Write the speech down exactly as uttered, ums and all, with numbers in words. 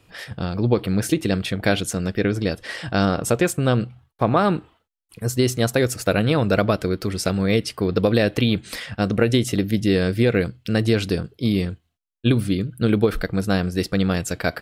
глубоким мыслителем, чем кажется на первый взгляд. Соответственно, Фома здесь не остается в стороне, он дорабатывает ту же самую этику, добавляя три добродетели в виде веры, надежды и любви. Ну, любовь, как мы знаем, здесь понимается как